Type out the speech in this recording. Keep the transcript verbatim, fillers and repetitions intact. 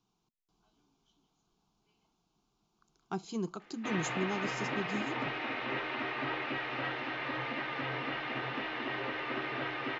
афина как ты думаешь мне надо сесть на диету